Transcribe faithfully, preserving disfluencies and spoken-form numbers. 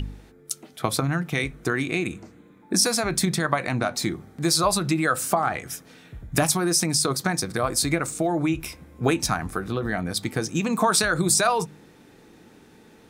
twelve seven hundred K, thirty eighty. This does have a two terabyte M dot two. This is also D D R five. That's why this thing is so expensive. So you get a four week wait time for delivery on this, because even Corsair, who sells